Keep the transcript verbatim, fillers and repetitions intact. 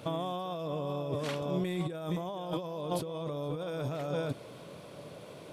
میگم آقا تو رو به